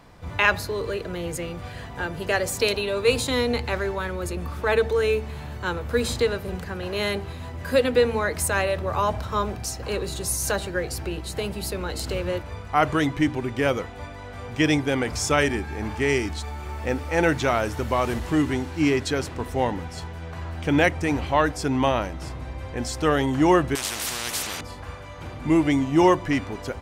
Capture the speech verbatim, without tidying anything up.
Absolutely amazing. Um, he got a standing ovation. Everyone was incredibly um, appreciative of him coming in. Couldn't have been more excited. We're all pumped. It was just such a great speech. Thank you so much, David. I bring people together, getting them excited, engaged, and energized about improving E H S performance, connecting hearts and minds, and stirring your vision for excellence, moving your people to